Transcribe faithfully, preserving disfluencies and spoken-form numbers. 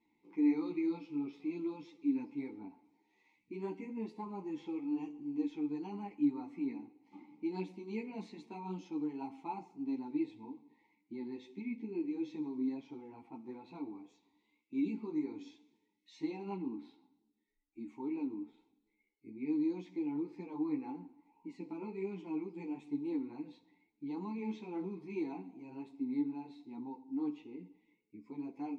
creó Dios los cielos y la tierra. Y la tierra estaba desordenada y vacía, y las tinieblas estaban sobre la faz del abismo, y el Espíritu de Dios se movía sobre la faz de las aguas. Y dijo Dios: sea la luz. Y fue la luz. Y vio Dios que la luz era buena, y separó Dios la luz de las tinieblas, y llamó Dios a la luz día, y a las tinieblas llamó noche, y fue la tarde.